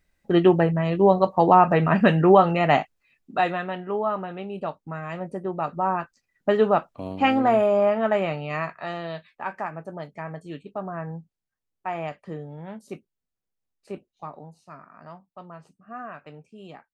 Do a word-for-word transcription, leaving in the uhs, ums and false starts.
ฤดูใบไม้ร่วงก็เพราะว่าใบไม้มันร่วงเนี่ยแหละใบไม้มันร่วงมันไม่มีดอกไม้มันจะดูแบบว่ามันจะดูแบบอ๋อแห้งแล้งอะไรอย่างเงี้ยเออแต่อากาศมันจะเหมือนกันมันจะอยู่ที่ประมาณแปดถึงสิบสิบกว่าองศาเนาะประมาณสิบห้าเต็มที่อ่ะ